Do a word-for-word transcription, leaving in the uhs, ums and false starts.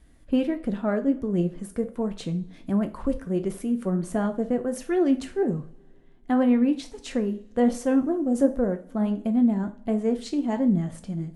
Peter could hardly believe his good fortune, and went quickly to see for himself if it was really true. And when he reached the tree, there certainly was a bird flying in and out as if she had a nest in it.